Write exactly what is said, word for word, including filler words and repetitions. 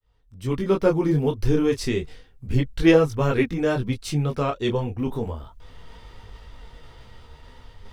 জটিলতাগুলির মধ্যে রয়েছে ভিট্রিয়াস বা রেটিনার বিচ্ছিন্নতা এবং গ্লুকোমা।